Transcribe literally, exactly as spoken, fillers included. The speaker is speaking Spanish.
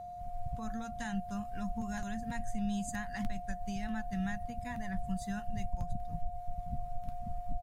Por lo tanto, los jugadores maximizan la expectativa matemática de la función de costo.